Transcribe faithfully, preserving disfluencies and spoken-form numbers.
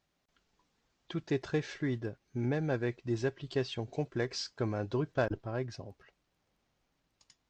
Tout est très fluide, même avec des applications complexes comme un Drupal par exemple.